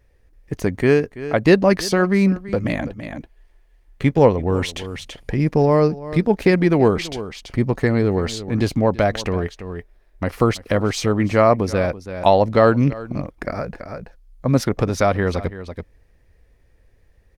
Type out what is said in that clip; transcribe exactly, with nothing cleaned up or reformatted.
It's a good, good I did like I did serving, serving, but man, but man, people are the people worst. Are the worst. People are, people, are, people can be the worst. worst. People can be the worst. Be the worst. And just more backstory. More backstory. My first My ever first serving job was at, was at Olive Garden. Olive Garden. Oh, God, God. I'm just going to put this out here as like a, here as like a